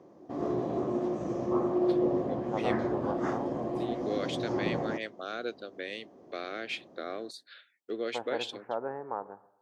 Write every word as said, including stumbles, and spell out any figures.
Um rem sim, gosto também, uma remada também, baixa e tals. Eu gosto Prefere bastante. puxada ou remada?